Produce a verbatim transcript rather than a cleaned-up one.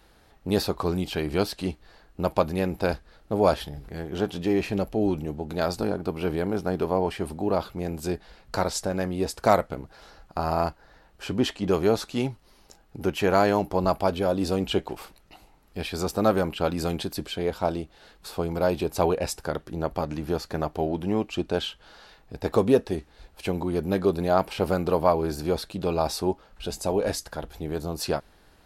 niesokolniczej wioski napadnięte. No właśnie, rzecz dzieje się na południu, bo gniazdo, jak dobrze wiemy, znajdowało się w górach między Karstenem i Jestkarpem, a przybyszki do wioski docierają po napadzie Alizończyków. Ja się zastanawiam, czy Alizończycy przejechali w swoim rajdzie cały Estkarp i napadli wioskę na południu, czy też te kobiety w ciągu jednego dnia przewędrowały z wioski do lasu przez cały Estkarp, nie wiedząc jak.